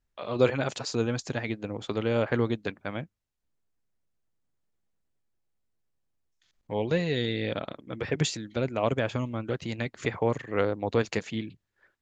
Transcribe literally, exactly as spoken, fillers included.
اقدر هنا افتح صيدليه مستريح جدا، وصيدليه حلوه جدا، فاهم؟ والله ما بحبش البلد العربي عشان هم دلوقتي هناك في حوار موضوع الكفيل.